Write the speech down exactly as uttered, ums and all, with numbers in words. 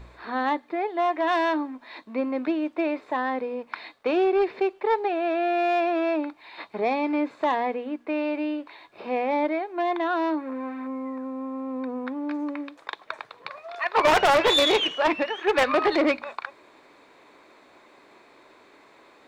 हाथ लगाऊं दिन बीते सारे तेरी फिक्र में, रहने सारी तेरी खैर मनाऊं. I forgot all the lyrics. I don't remember the lyrics.